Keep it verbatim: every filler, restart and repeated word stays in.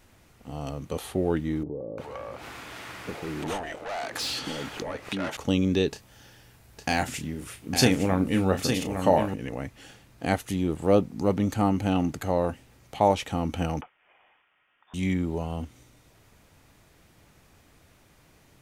uh, before you uh, before you wax. Like, like you've cleaned it after you've. I'm saying when I'm in reference to a car anyway. After you've rub rubbing compound the car, polish compound, you uh,